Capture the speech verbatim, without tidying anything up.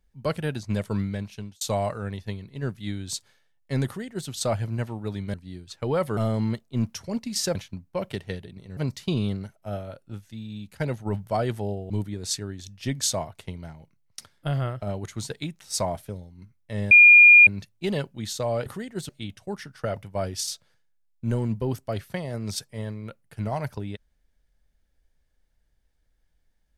Buckethead has never mentioned Saw or anything in interviews, and the creators of Saw have never really met views. However, um, in twenty seventeen, Buckethead in seventeen, uh, the kind of revival movie of the series Jigsaw came out, uh-huh. uh, which was the eighth Saw film, and, and in it we saw creators of a torture trap device known both by fans and canonically